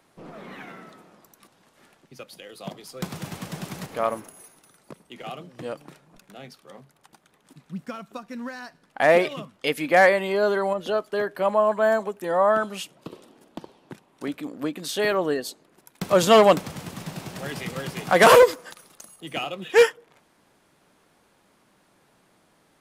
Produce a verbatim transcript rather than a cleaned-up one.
He's upstairs, obviously. Got him. You got him? Yep. Nice, bro. We got a fucking rat. Hey, if you got any other ones up there, come on down with your arms. We can we can settle this. Oh, there's another one. Where is he? Where is he? I got him. You got him?